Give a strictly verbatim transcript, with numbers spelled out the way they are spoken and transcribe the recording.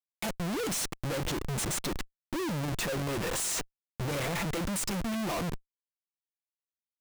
At least, Reggie insisted. You told me this. Where have they been staying long?